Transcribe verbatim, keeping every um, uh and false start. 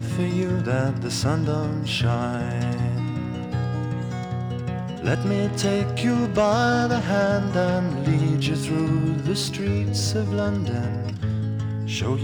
For you that the sun don't shine. Let me take you by the hand and lead you through the streets of London. Show you